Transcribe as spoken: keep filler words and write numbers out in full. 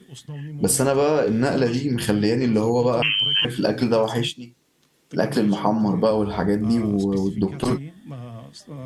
بس انا بقى النقله دي مخلياني اللي هو بقى عارف الاكل ده وحشني، الاكل المحمر بقى والحاجات دي و- والدكتور